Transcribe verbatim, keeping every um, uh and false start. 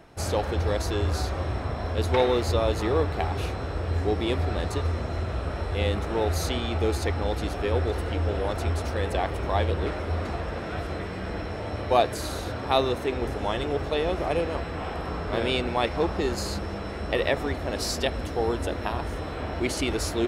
Self-addresses as well as uh, zero cache will be implemented, and we'll see those technologies available to people wanting to transact privately. But how the thing with the mining will play out, I don't know. I mean, my hope is at every kind of step towards that path, we see the solution.